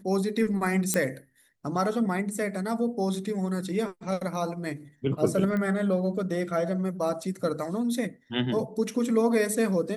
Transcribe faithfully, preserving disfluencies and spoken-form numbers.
Positive mindset. हमारा जो mindset है ना वो पॉजिटिव होना चाहिए हर हाल में। बिल्कुल असल में बिल्कुल। मैंने लोगों को देखा है, जब मैं बातचीत करता हूँ ना उनसे, हम्म तो हम्म। कुछ कुछ लोग ऐसे होते हैं